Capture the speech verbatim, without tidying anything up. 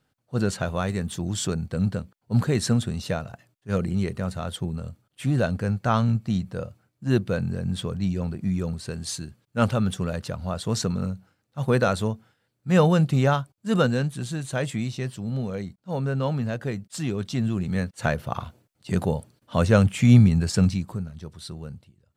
或者采伐一点竹笋等等，我们可以生存下来。最后林野调查处呢，居然跟当地的日本人所利用的御用绅士，让他们出来讲话，说什么呢？他回答说没有问题啊，日本人只是采取一些竹木而已，那我们的农民还可以自由进入里面采伐。结果好像居民的生计困难就不是问题了，